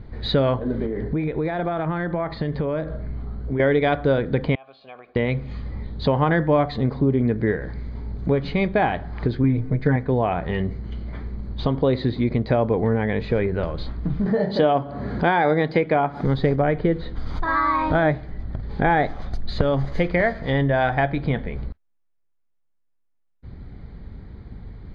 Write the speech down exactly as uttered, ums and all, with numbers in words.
So and the beer. we we got about a hundred bucks into it. We already got the the canvas and everything. So a hundred bucks including the beer, which ain't bad because we we drank a lot, and some places you can tell, but we're not going to show you those. So all right, we're going to take off. You want to say bye, kids? Bye. Bye. All right. So take care and uh, happy camping.